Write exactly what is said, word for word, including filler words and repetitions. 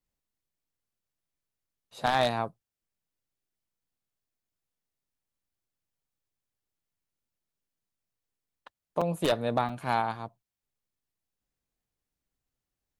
ใช่ครับต้องเสียบในบางคาครับ